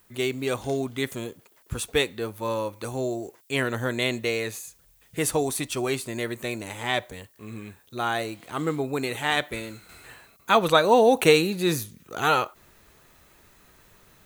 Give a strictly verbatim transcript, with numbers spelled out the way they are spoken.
gave me a whole different perspective of the whole Aaron Hernandez, his whole situation and everything that happened. Mm-hmm. Like, I remember when it happened, I was like, oh, okay, he just, I don't,